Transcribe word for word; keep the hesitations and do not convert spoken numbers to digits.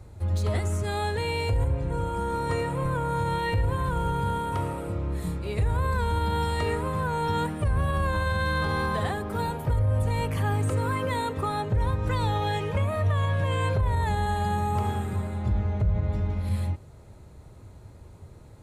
Just only you, you, you, you, you, you แต่ความฝันที่เคยสวยงามความรักเราวันนี้มันเลือนลาง